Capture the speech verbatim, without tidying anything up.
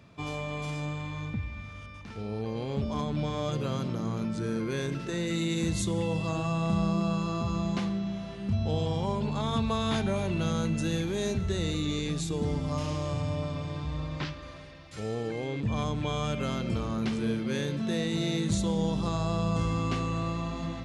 Om Amarana Jevente Soha. Om Amarana Jevente Soha. Om Amarana Jevente Soha.